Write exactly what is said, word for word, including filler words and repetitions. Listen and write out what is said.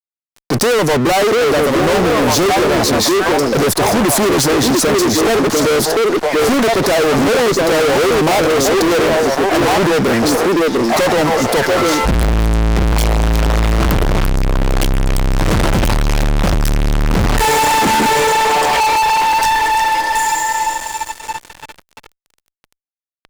Terwijl wat blij dat er enorm onzekerheid is. Het heeft een goede virusresistentie, sterk betreft, goede partijen, mooie partijen, hele matige sortering en goede opbrengst. Kortom, een topper.